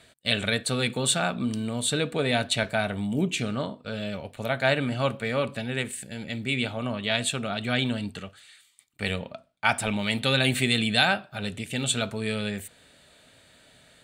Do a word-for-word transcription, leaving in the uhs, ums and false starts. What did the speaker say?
el resto de cosas no se le puede achacar mucho, ¿no? Eh, os podrá caer mejor, peor, tener envidias o no, ya eso no, yo ahí no entro. Pero hasta el momento de la infidelidad, a Leticia no se le ha podido decir.